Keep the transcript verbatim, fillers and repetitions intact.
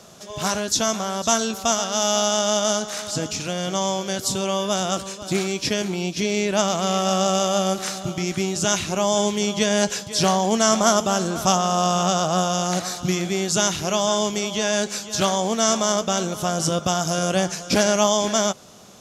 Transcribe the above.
پرچم ابوالفضل ذکر نام تو رو وقتی که میگیرن بی بی زهرا میگه جانم ابوالفضل بی بی زهرا میگه جانم ابوالفضل بهر کرامت